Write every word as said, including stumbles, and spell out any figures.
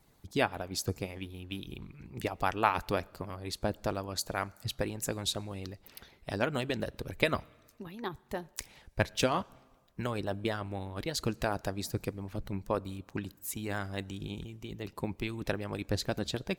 Chiara, visto che vi, vi, vi ha parlato, ecco, rispetto alla vostra esperienza con Samuele. E allora noi abbiamo detto, perché no? Why not? Perciò noi l'abbiamo riascoltata, visto che abbiamo fatto un po' di pulizia di, di, del computer, abbiamo ripescato certe